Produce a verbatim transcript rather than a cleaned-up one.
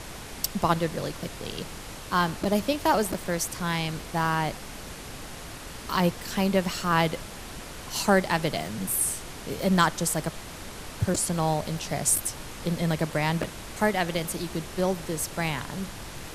bonded really quickly. Um, but I think that was the first time that I kind of had hard evidence, and not just like a personal interest in, in like a brand, but hard evidence that you could build this brand